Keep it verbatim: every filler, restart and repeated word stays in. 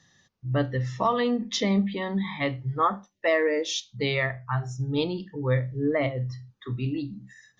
But the fallen champion had not perished there as many were led to believe.